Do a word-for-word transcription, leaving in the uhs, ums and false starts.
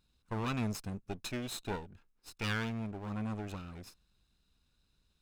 For one instant the two stood, staring into one another's eyes.